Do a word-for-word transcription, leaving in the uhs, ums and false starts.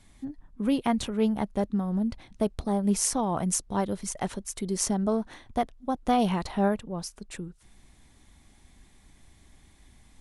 Re-entering at that moment, they plainly saw, in spite of his efforts to dissemble, that what they had heard was the truth.